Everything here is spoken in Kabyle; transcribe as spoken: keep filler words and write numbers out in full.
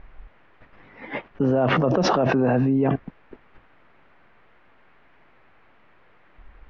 Tzeɛfeḍ aṭas ɣef Dahbiya.